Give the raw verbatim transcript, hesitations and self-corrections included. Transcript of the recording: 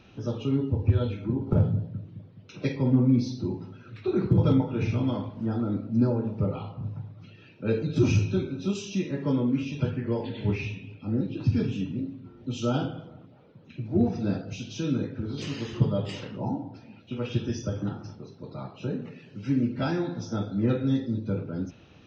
zaczęły popierać grupę ekonomistów, których potem określono mianem neoliberałów. I cóż, cóż ci ekonomiści takiego głosili? A mianowicie twierdzili, że główne przyczyny kryzysu gospodarczego, czy właściwie tej stagnacji gospodarczej, wynikają z nadmiernej interwencji